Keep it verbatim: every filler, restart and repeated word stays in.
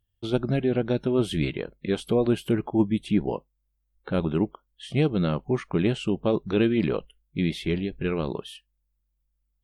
Загнали рогатого зверя, и оставалось только убить его. Как вдруг с неба на опушку леса упал гравелет, и веселье прервалось.